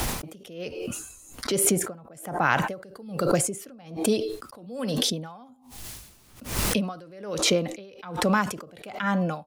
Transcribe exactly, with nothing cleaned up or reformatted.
che gestiscono questa parte o che comunque questi strumenti comunichino in modo veloce e automatico, perché hanno